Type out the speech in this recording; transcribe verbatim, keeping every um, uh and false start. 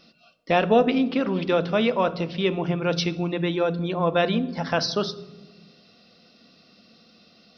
در باب اینکه رویدادهای عاطفی مهم را چگونه به یاد می‌آوریم تخصص